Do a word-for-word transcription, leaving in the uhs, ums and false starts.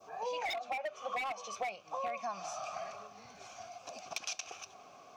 He comes right up to the glass. Just wait. Here he comes.